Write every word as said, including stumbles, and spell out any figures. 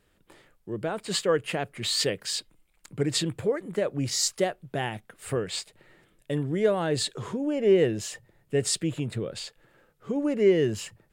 We're about to start chapter six, but it's important that we step back first and realize who it is that's speaking to us, who it is